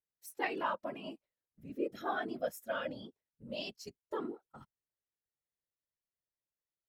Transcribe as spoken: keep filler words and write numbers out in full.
style आपणे विविधानि वस्त्राणि मे चित्तम्